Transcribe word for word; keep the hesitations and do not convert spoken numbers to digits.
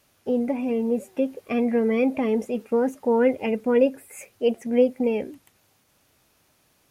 In the Hellenistic and Roman times it was called Areopolis, its Greek name.